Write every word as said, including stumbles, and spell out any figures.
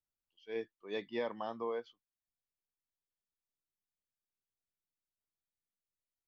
Entonces estoy aquí armando eso.